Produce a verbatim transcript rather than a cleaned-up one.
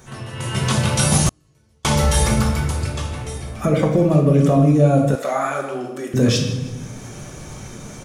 الحكومة البريطانية تتعهد بتشديد